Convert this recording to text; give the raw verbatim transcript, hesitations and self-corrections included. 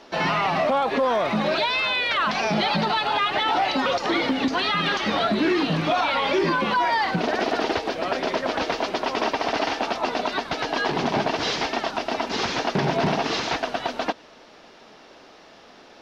Popcorn. Yeah! This is the one that I know. We are